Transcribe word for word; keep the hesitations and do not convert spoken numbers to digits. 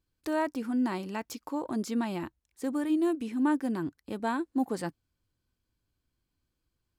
टआ दिहुन्नाय लाथिख' अनजिमाया जोबोरैनो बिहोमा गोनां एबा मख'जाथाव।